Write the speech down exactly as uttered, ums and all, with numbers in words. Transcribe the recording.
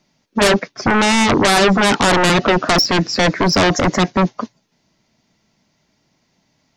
Like Tumawaiva automatically clustered search results, a technique